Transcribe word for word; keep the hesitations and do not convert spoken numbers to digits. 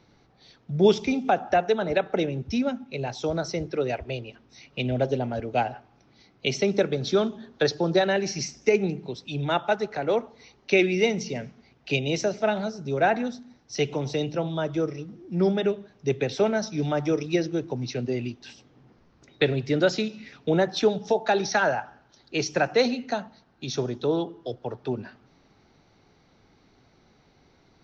Busca impactar de manera preventiva en la zona centro de Armenia, en horas de la madrugada. Esta intervención responde a análisis técnicos y mapas de calor que evidencian que en esas franjas de horarios se concentra un mayor número de personas y un mayor riesgo de comisión de delitos, permitiendo así una acción focalizada, estratégica y sobre todo oportuna.